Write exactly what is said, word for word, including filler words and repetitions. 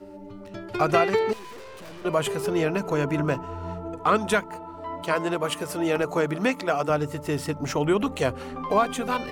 Adalet ne? Kendini başkasının yerine koyabilme. Ancak kendini başkasının yerine koyabilmekle adaleti tesis etmiş oluyorduk ya, o açıdan